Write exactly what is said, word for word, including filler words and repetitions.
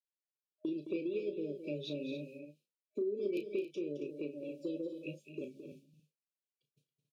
Il periodo Kageye fu uno dei peggiori per l'isola castigliana.